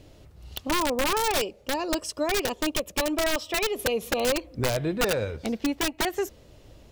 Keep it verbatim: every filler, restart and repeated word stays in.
All right, that looks great. I think it's gun barrel straight, as they say. That it is. And if you think this is